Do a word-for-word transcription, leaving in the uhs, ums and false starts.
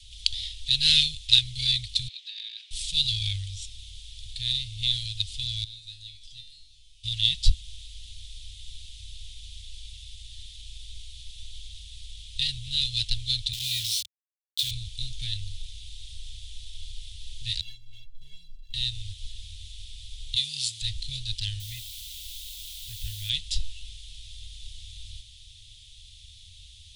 And now I'm going to the followers. Okay, here are the followers, and you click on it. And now what I'm going to do is to open the and use the code that I read that I write.